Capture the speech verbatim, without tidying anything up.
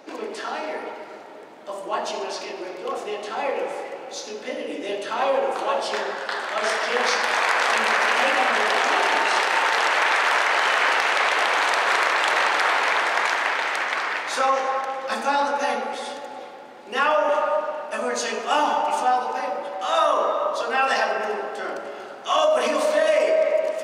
People are tired of watching us get ripped off. They're tired of stupidity. They're tired of watching us just inflating their lives. So I filed the papers. Now everyone's saying, oh, you filed the papers. Oh, so now they have a new term. Oh, but he'll fade.